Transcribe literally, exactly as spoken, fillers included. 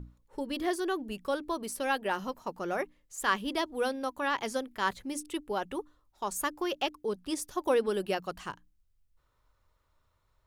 সুবিধাজনক বিকল্প বিচৰা গ্ৰাহকসকলৰ চাহিদা পূৰণ নকৰা এজন কাঠমিস্ত্ৰী পোৱাটো সঁচাকৈ এক অতিষ্ঠ কৰিবলগীয়া কথা।